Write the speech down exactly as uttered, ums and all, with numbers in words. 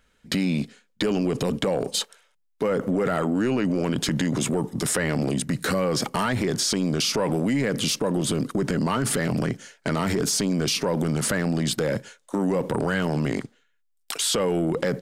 D, dealing with adults. But what I really wanted to do was work with the families because I had seen the struggle. We had the struggles in, within my family, and I had seen the struggle in the families that grew up around me. So at